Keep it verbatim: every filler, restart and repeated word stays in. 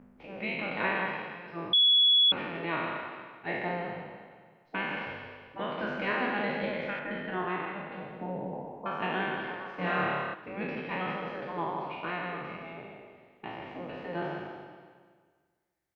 Also, ja, äh, ich mochte es gerne, weil ich irgendwie halt nicht genau reingefunden habe, wo was einen eigentlich auch sehr die Möglichkeit, das so 'n bisschen drum herum zu schreiben und irgendwie, weiß nicht, so 'n bisschen das